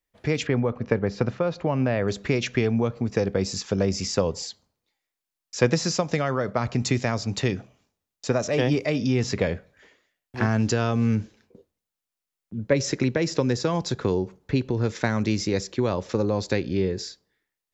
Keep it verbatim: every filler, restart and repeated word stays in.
P H P and working with databases. So the first one there is P H P and working with databases for lazy sods. So this is something I wrote back in two thousand two. So that's eight, okay. eight years ago. Mm-hmm. And um, basically based on this article, people have found Easy S Q L for the last eight years.